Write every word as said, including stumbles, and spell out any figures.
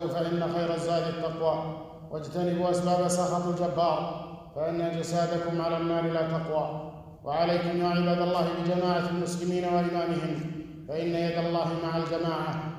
فإن خير الزاد التقوى واجتنبوا أسباب سخط الجبار فإن جسادكم على النار لا تقوى. وعليكم يا عباد الله بجماعة المسلمين وإمامهم فإن يد الله مع الجماعة